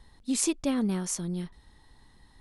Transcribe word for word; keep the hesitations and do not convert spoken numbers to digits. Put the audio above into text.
You sit down now, Sonia.